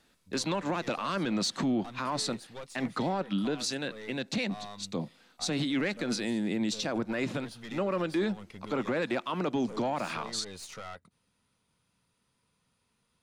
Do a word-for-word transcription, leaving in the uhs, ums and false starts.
It's not right that I'm in this cool house and, and God lives in a, in a tent still. So he reckons in, in his chat with Nathan, you know what I'm going to do? I've got a great idea. I'm going to build God a house.